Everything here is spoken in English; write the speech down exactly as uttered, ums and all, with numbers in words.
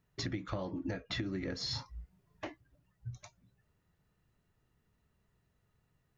to be called Neptulius.